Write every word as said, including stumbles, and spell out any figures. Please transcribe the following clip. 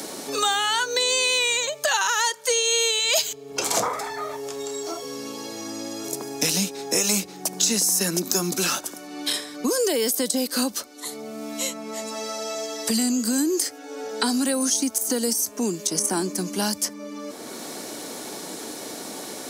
Mami, tati! Ellie, Ellie, ce se întâmplă? Unde este Jacob? Plângând, am reușit să le spun ce s-a întâmplat.